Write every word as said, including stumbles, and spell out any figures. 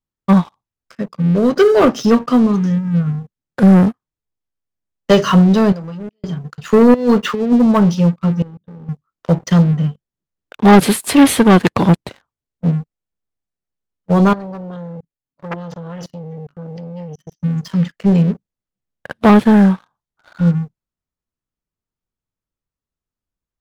아 그러니까 모든 걸 기억하면은 응. 내 감정이 너무 힘들지 않을까. 좋은 좋은 것만 기억하기는 좀 벅찬데. 맞아. 스트레스 받을 것 같아요. 응. 원하는 것만 골라서 할 수 있는 그런 능력이 있었으면 참 좋겠네요. 맞아요. 음.